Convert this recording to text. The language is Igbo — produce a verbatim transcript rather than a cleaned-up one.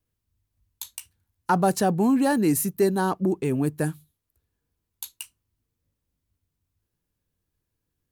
Abacha bụ nri a na-esite n'akpụ enweta.